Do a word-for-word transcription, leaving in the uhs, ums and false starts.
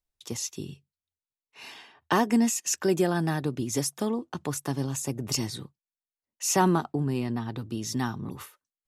štěstí. Agnes sklidila nádobí ze stolu a postavila se k dřezu. Sama umyje nádobí z námluv.